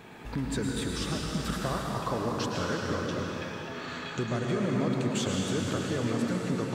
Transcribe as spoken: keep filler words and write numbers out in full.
Licencjusza i trwa około czterech godzin. Wybarwione młotki przędzy trafiają następnie do